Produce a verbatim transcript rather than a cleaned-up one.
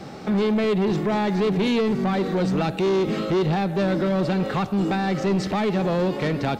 He made his brags, if he in fight was lucky, he'd have their girls and cotton bags in spite of old Kentucky.